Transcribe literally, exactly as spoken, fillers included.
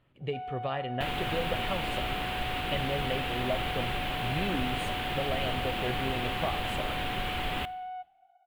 They provide enough to build a house on, and then they let them use the land that they're doing the crops on.